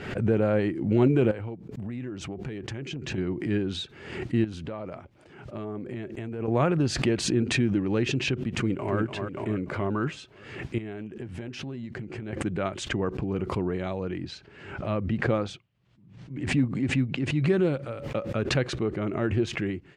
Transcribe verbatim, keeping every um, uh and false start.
that I one that I hope readers will pay attention to is is Dada. Um, and, and that a lot of this gets into the relationship between art, art and, and commerce, and eventually you can connect the dots to our political realities, uh, because if you if you if you get a, a, a textbook on art history